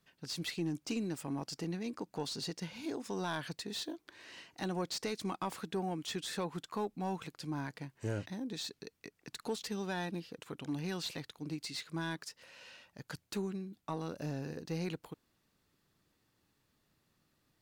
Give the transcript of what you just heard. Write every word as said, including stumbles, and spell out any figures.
Dat is misschien een tiende van wat het in de winkel kost. Er zitten heel veel lagen tussen. En er wordt steeds maar afgedongen om het zo goedkoop mogelijk te maken. Ja. He, dus het kost heel weinig. Het wordt onder heel slechte condities gemaakt. Uh, katoen, alle, uh, de hele productie.